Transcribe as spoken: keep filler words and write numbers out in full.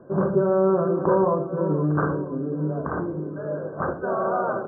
عشان قاتل